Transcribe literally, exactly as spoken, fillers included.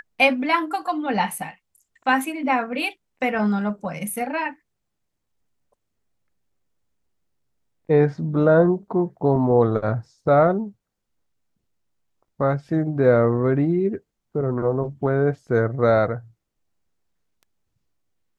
Es blanco como la sal, fácil de abrir, pero no lo puedes cerrar. Es blanco como la sal, fácil de abrir, pero no lo puedes cerrar.